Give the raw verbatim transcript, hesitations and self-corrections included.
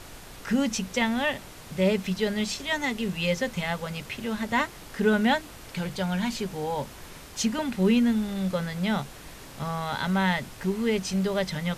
그 직장을 내 비전을 실현하기 위해서 대학원이 필요하다? 그러면 결정을 하시고 지금 보이는 거는요. 어, 아마 그 후에 진도가 전혀